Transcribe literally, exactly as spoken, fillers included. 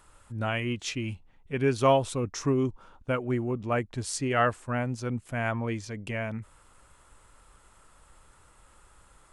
Naichi, it is also true that we would like to see our friends and families again.